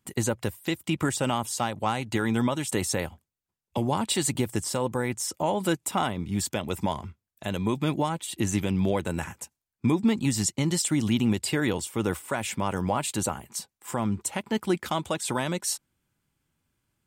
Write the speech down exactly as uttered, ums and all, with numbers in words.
is up to fifty percent off site-wide during their Mother's Day sale. A watch is a gift that celebrates all the time you spent with Mom. And a Movement watch is even more than that. Movement uses industry-leading materials for their fresh, modern watch designs. From technically complex ceramics